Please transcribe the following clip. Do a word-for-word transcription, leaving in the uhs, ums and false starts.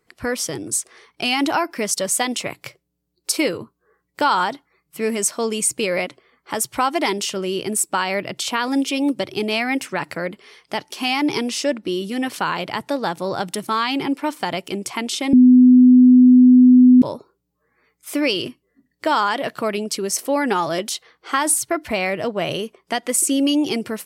persons, and are Christocentric. Two, God, through his Holy Spirit, has providentially inspired a challenging but inerrant record that can and should be unified at the level of divine and prophetic intention. Three, God, according to his foreknowledge, has prepared a way that the seeming imperfection